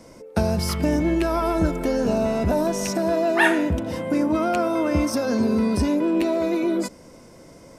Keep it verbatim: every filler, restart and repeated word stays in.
I've spent all of the love I saved. We were always a losing game.